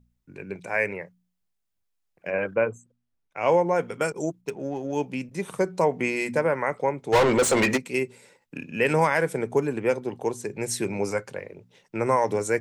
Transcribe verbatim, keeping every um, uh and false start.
الامتحان يعني. آه بس اه والله ب- ب- وبت- و- وبيديك خطة وبيتابع معاك وان تو وان، مثلا بيديك ايه، لان هو عارف ان كل اللي بياخدوا الكورس نسيوا المذاكرة يعني، ان انا اقعد واذاكر